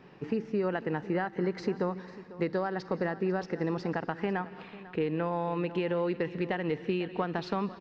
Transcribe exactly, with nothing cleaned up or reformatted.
La tenacidad, el éxito de todas las cooperativas que tenemos en Cartagena, que no me quiero hoy precipitar en decir cuántas son.